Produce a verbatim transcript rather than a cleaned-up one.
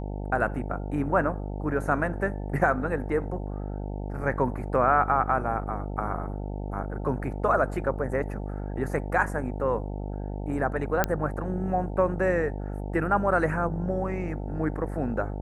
a la tipa. Y bueno, curiosamente, viajando en el tiempo, reconquistó a, a, a la a, a, a, conquistó a la chica, pues de hecho. Ellos se casan y todo. Y la película te muestra un montón de... Tiene una moraleja muy, muy profunda.